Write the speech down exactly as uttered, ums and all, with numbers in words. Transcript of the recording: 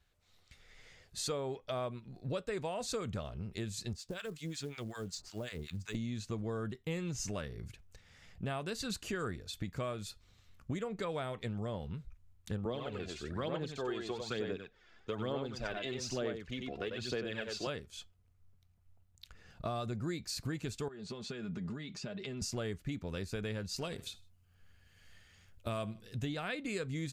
So um, what they've also done is instead of using the word slaves, they use the word enslaved. Now, this is curious because we don't go out in Rome, in Roman, Roman history. Roman, Roman historians don't say that, that the Romans had enslaved people. They just say they had slaves. Uh, the Greeks, Greek historians don't say that the Greeks had enslaved people. They say they had slaves. Um, the idea of using